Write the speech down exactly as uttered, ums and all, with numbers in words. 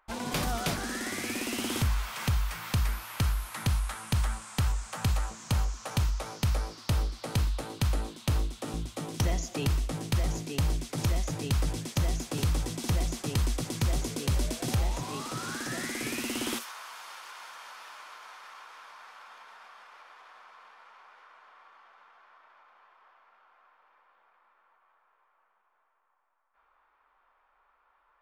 Zesty, zesty, zesty, zesty, zesty, zesty, zesty, zesty.